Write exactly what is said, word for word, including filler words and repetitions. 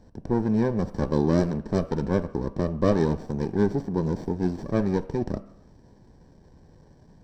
The Porvenir must have a long and confident article upon Barrios and the irresistibleness of his army at Ceuta.